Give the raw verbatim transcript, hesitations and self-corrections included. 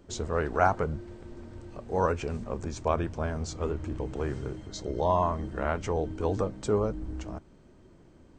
It's a very rapid origin of these body plans. Other people believe that there's a long, gradual build-up to it.